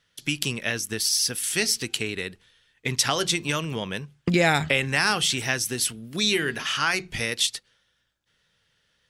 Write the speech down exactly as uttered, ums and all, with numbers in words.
speaking as this sophisticated, intelligent young woman. Yeah. And now she has this weird, high-pitched,